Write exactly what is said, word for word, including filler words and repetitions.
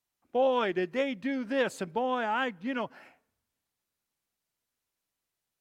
Boy, did they do this, and boy, I, you know.